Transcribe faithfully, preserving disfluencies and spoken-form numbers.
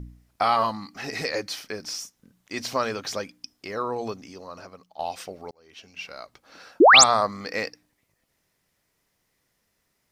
Um, it's it's it's funny though, because like Errol and Elon have an awful relationship. Um, it,